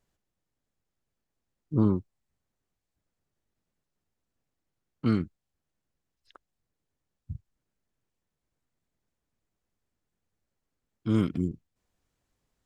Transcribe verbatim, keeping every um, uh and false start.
امم. امم. امم.